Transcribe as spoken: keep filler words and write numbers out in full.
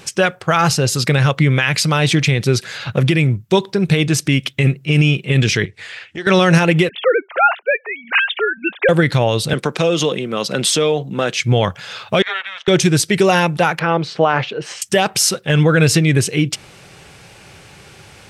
step process is going to help you maximize your chances of getting booked and paid to speak in any industry. You're going to learn how to get prospecting, master discovery calls, and proposal emails, and so much more. All you got to do is go to the speaker lab dot com slash steps, and we're going to send you this eighteen